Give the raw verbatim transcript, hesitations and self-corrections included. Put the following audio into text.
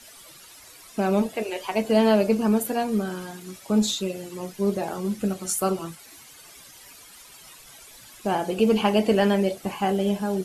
فممكن الحاجات اللي انا بجيبها مثلا ما ما تكونش موجودة او ممكن افصلها. فبجيب الحاجات اللي انا مرتاحة ليها